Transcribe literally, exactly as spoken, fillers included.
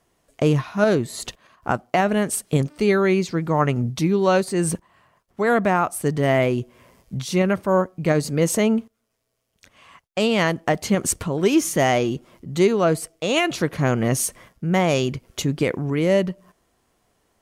a host of evidence and theories regarding Doulos' whereabouts the day Jennifer goes missing, and attempts police say Doulos and Troconis made to get rid